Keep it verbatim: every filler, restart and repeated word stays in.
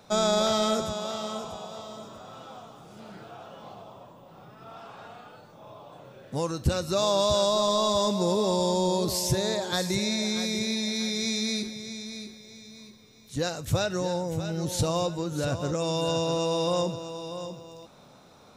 مرتضی موسی علی جعفر و موسی و زهرا